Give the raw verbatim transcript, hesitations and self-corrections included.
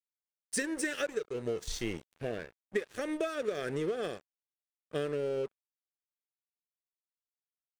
全然ありだと思うし、はい。で、ハンバーガーには、あの、